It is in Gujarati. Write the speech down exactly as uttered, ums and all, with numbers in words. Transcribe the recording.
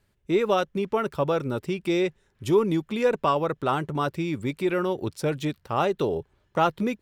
એ વાતની પણ ખબર નથી કે, જો ન્યુક્લિયર પાવર પ્લાન્ટમાંથી વિકિરણો ઉત્સર્જિત થાય તો, પ્રાથમિક